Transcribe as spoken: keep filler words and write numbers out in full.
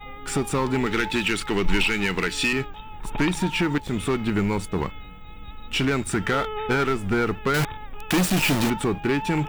социал-демократического движения в России с тысяча восемьсот девяностого, член ЦК эр эс дэ эр пэ в тысяча девятьсот третьем